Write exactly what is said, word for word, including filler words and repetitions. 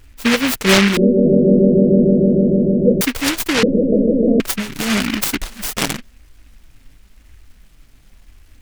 He was grown. She passed it.